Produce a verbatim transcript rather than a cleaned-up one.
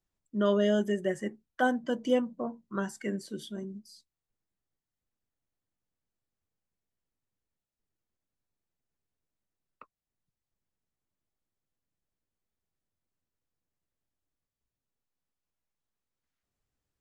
No veo desde hace tanto tiempo más que en sus sueños.